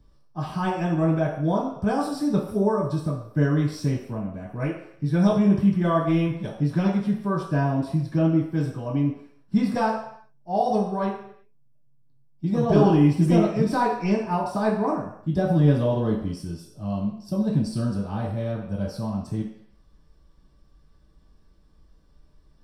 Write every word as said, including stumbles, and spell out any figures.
a high-end running back one, but I also see the floor of just a very safe running back, right? He's going to help you in the P P R game. Yeah. He's going to get you first downs. He's going to be physical. I mean, he's got all the right he's got abilities all, to be an inside and outside runner. He definitely has all the right pieces. Um, some of the concerns that I have that I saw on tape,